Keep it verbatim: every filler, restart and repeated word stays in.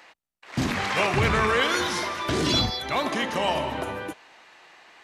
The winner is Donkey Kong.